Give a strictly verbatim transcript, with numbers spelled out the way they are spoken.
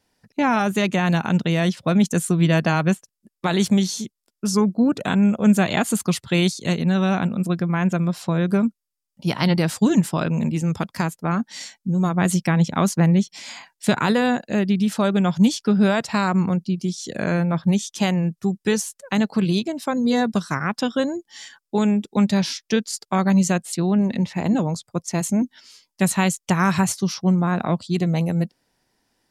Ja, sehr gerne, Andrea. Ich freue mich, dass du wieder da bist, weil ich mich so gut an unser erstes Gespräch erinnere, an unsere gemeinsame Folge, die eine der frühen Folgen in diesem Podcast war. Die Nummer weiß ich gar nicht auswendig. Für alle, die die Folge noch nicht gehört haben und die dich noch nicht kennen, du bist eine Kollegin von mir, Beraterin und unterstützt Organisationen in Veränderungsprozessen. Das heißt, da hast du schon mal auch jede Menge mit